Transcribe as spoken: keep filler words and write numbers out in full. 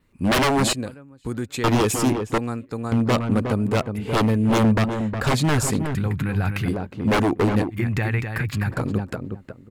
ꯃꯔꯝ ꯑꯁꯤꯅ ꯄꯨꯗꯨꯆꯦꯔꯤ ꯑꯁꯤ ꯇꯣꯉꯥꯟ ꯇꯣꯉꯥꯟꯕ ꯃꯇꯝꯗ ꯍꯦꯟꯅ ꯅꯦꯝꯕ ꯈꯖꯅꯥꯁꯤꯡ ꯂꯧꯗꯨꯅ ꯂꯥꯛꯂꯤ, ꯃꯔꯨꯑꯣꯏꯅ ꯏꯟꯗꯥꯏꯔꯦꯛꯠ ꯈꯖꯅꯥ ꯀꯥꯡꯂꯨꯞꯇ꯫